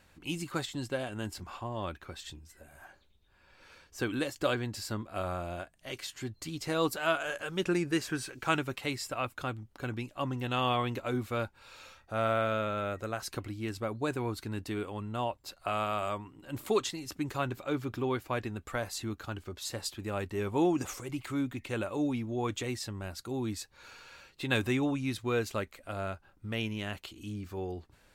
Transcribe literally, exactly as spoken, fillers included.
Easy questions there, and then some hard questions there. So let's dive into some uh, extra details. Uh, admittedly, this was kind of a case that I've kind of, kind of been umming and ahhing over uh, the last couple of years about whether I was going to do it or not. Um, unfortunately, it's been kind of over-glorified in the press, who are kind of obsessed with the idea of, oh, the Freddy Krueger killer, oh, he wore a Jason mask, oh, he's... You know, they all use words like uh, maniac, evil,